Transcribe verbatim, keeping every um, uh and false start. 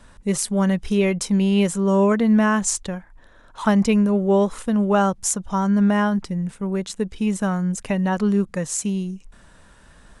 This one appeared to me as Lord and Master, hunting the wolf and whelps upon the mountain for which the Pisans cannot look a see.